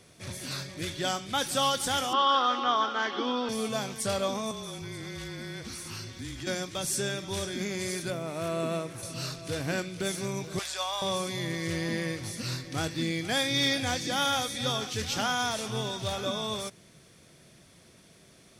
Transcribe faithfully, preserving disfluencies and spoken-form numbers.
میگم مچا چرا نانگولن ترانی دیگه بس بریدم بهم بگو کجایی مدینه ای نجف یا که کرب و بلا